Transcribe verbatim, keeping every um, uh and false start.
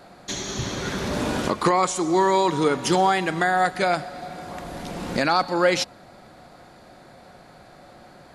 across the world who have joined America in Operation